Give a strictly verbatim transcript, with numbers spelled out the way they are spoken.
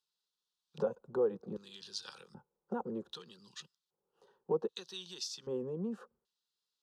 Да, говорит Нина Елизаровна, нам никто не нужен. Вот это и есть семейный миф,